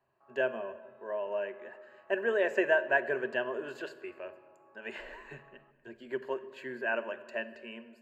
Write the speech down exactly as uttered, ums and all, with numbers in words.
demo, we're all like, and really I say that that good of a demo, it was just FIFA. I mean, like you could pl- choose out of like ten teams